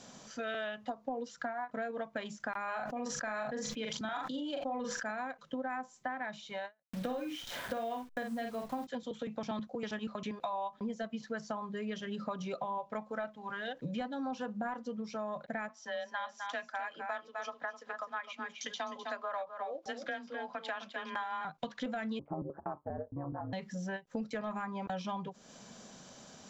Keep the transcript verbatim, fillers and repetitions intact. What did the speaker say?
to Polska proeuropejska, Polska bezpieczna i Polska, która stara się dojść do pewnego konsensusu i porządku, jeżeli chodzi o niezawisłe sądy, jeżeli chodzi o prokuratury. Wiadomo, że bardzo dużo pracy nas czeka i bardzo dużo pracy wykonaliśmy w przeciągu tego roku, ze względu chociażby na odkrywanie afer związanych z funkcjonowaniem rządów